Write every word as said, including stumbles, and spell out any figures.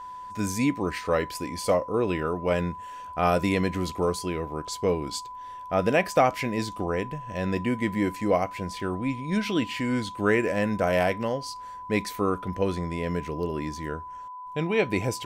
the zebra stripes that you saw earlier when uh, the image was grossly overexposed. Uh, the next option is grid, and they do give you a few options here. We usually choose grid and diagonals, makes for composing the image a little easier. And we have the histogram